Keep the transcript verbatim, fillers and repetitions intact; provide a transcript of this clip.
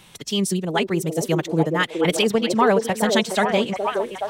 The teens, so even a light breeze makes us feel much cooler than that. And it stays windy tomorrow. Expect sunshine to start the day.